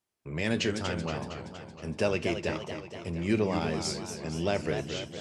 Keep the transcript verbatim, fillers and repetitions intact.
Manage your time well and delegate down and utilize and leverage